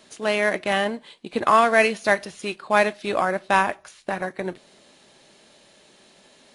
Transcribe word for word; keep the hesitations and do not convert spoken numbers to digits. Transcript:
layer again, you can already start to see quite a few artifacts that are going to